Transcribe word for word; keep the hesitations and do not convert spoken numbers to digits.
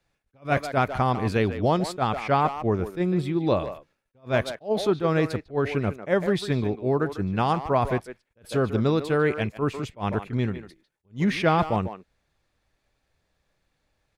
GovX dot com is a one-stop shop for the things you love. GovX also donates a portion of every single order to nonprofits that serve the military and first responder communities. When you shop on